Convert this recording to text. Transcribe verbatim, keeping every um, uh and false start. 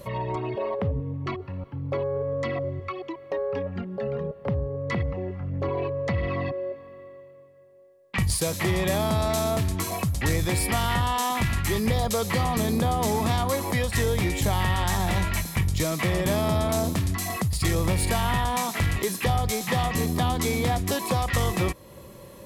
Suck it up with a smile. You're never gonna know how it feels till you try. Jump it up, steal the style. It's doggy, doggy, doggy at the top of the